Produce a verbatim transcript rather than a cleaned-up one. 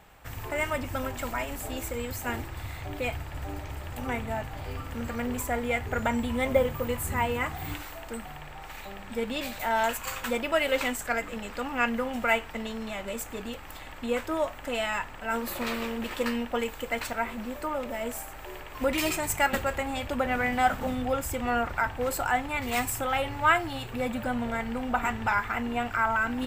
Kalian wajib banget cobain sih, seriusan. Kayak oh my god, teman-teman bisa lihat perbandingan dari kulit saya tuh. Jadi uh, jadi body lotion Scarlett ini tuh mengandung brightening ya guys. Jadi dia tuh kayak langsung bikin kulit kita cerah gitu loh guys. Body lotion Scarlett Whitening itu benar-benar unggul sih menurut aku. Soalnya nih ya, selain wangi, dia juga mengandung bahan-bahan yang alami